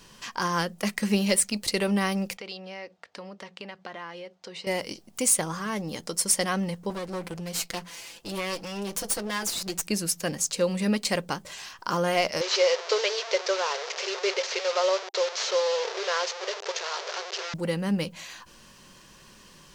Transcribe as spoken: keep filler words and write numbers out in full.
A takový hezký přirovnání, který mě k tomu taky napadá, je to, že ty selhání a to, co se nám nepovedlo do dneška, je něco, co v nás vždycky zůstane, z čeho můžeme čerpat, ale že to není tetování, který by definovalo to, co u nás bude pořád a kým budeme my.